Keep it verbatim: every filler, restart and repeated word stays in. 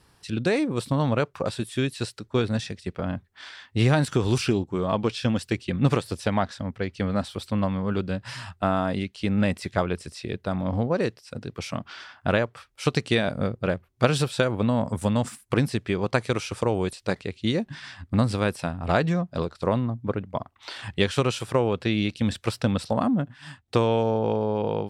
Людей в основному реп асоціюється з такою, знаєш, як типу, гігантською глушилкою або чимось таким. Ну, просто це максимум, про який в нас в основному люди, а, які не цікавляться цією темою, говорять. Це типу, що реп. Що таке реп? Перш за все, воно, воно в принципі, отак і розшифровується так, як і є. Воно називається радіоелектронна боротьба. Якщо розшифровувати її якимись простими словами, то